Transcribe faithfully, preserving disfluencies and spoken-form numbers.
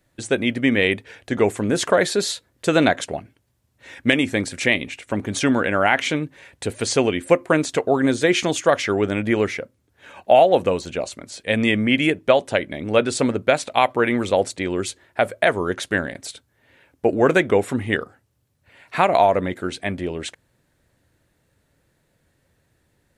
that need to be made to go from this crisis to the next one. Many things have changed, from consumer interaction to facility footprints to organizational structure within a dealership. All of those adjustments and the immediate belt-tightening led to some of the best operating results dealers have ever experienced. But where do they go from here? How do automakers and dealers